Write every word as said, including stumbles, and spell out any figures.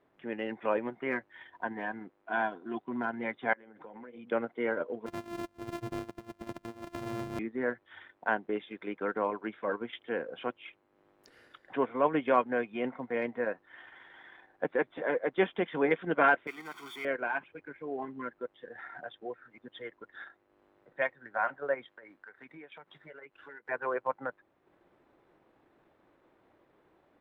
community employment there, and then a uh, local man there, Charlie Montgomery, he done it there over there, and basically got it all refurbished uh, as such. So it's a lovely job now again, comparing to it, it, it just takes away from the bad feeling that was there last week or so on, where it got, uh, I suppose you could say it got effectively vandalised by graffiti or such, if you like, for a better way of putting it.